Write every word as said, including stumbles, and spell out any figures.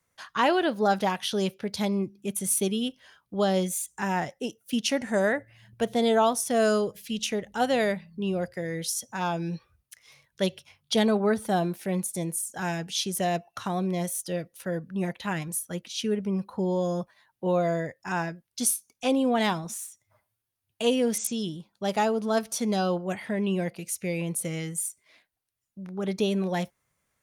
I would have loved actually if Pretend It's a City was, uh it featured her, but then it also featured other New Yorkers, um, like Jenna Wortham, for instance, uh, she's a columnist, er, for New York Times, like, she would have been cool, or, uh, just anyone else. AOC, like, I would love to know what her New York experience is. What a day in the life